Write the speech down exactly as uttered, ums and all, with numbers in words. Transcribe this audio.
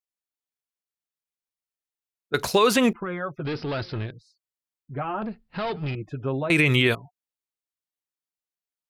The closing prayer for this lesson is, God, help me to delight in you.